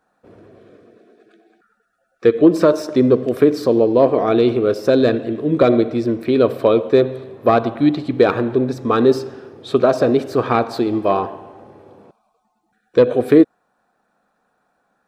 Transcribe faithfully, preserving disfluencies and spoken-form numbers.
Der Grundsatz, dem der Prophet sallallahu alaihi wasallam im Umgang mit diesem Fehler folgte, war die gütige Behandlung des Mannes, sodass er nicht so hart zu ihm war. Der Prophet